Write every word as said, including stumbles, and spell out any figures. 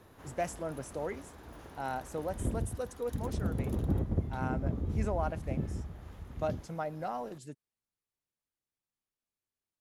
is best learned with stories. Uh, so let's let's let's go with Moshe Rabbeinu. Um, he's a lot of things, but to my knowledge, the